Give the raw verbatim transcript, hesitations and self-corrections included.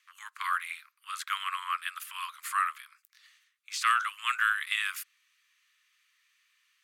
war party was going on in the fog in front of him. He started to wonder if